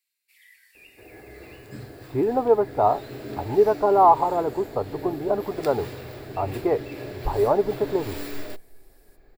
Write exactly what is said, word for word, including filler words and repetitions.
జీర్ణ వ్యవస్థ అన్ని రకాల ఆహారాలకు సర్దుకుంది అనుకుంటున్నాను. అందుకే భయం అనిపించట్లేదు.